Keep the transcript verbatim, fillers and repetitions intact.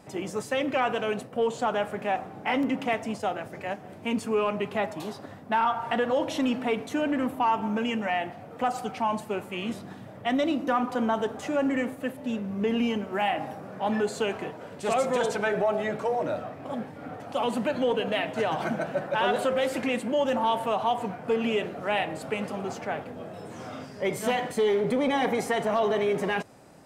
He's the same guy that owns Porsche South Africa and Ducati South Africa, hence we're on Ducatis. Now, at an auction, he paid two hundred five million rand plus the transfer fees, and then he dumped another two hundred fifty million rand on the circuit. Just, so overall, just to make one new corner? Oh, I was a bit more than that, yeah. um, so basically, it's more than half a, half a billion rand spent on this track. It's set to, do we know if it's set to hold any international